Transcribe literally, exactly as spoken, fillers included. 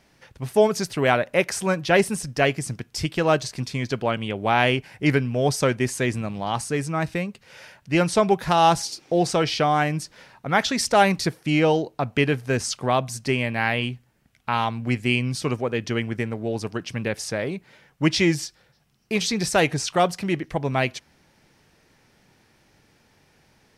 The performances throughout are excellent. Jason Sudeikis in particular just continues to blow me away, even more so this season than last season, I think. The ensemble cast also shines. I'm actually starting to feel a bit of the Scrubs D N A um, within sort of what they're doing within the walls of Richmond F C, which is interesting to say because Scrubs can be a bit problematic.